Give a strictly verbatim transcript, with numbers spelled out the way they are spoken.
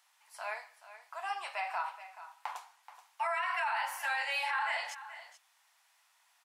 So, so good on you, Becca. All right, guys, so there you have it.